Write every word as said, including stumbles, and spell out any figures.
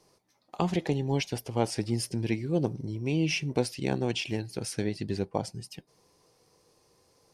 Африка не может оставаться единственным регионом, не имеющим постоянного членства в Совете Безопасности.